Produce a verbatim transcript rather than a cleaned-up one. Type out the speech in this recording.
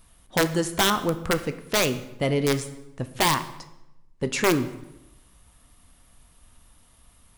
Hold this thought with perfect faith that it is the fact, the truth.